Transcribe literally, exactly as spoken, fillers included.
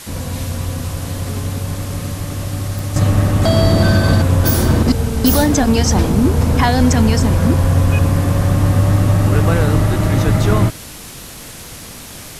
이번 정류소는 다음 정류소는 오랜만에 여러분들 들으셨죠?